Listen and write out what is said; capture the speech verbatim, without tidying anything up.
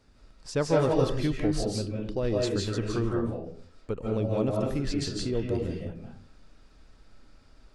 Several of his pupils submitted plays for his approval, but only one of the pieces appealed to him.